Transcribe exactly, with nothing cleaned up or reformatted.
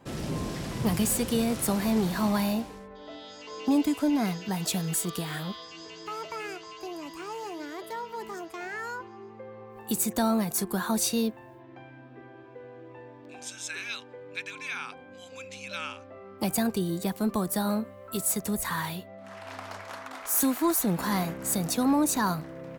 我嘅世界總係美好嘅，面對困難完全唔是驚。爸爸，定係太陽我做葡萄糕。一直到我出國學習。唔是少，我到你啊，冇問題啦。我將第一份保障一次都財，舒服存款，成就夢想。